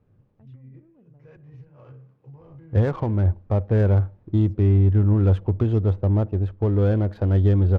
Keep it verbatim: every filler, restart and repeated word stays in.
Έχομαι, πατέρα, είπε η Ειρηνούλα σκουπίζοντας τα μάτια της που όλο ένα ξαναγέμιζαν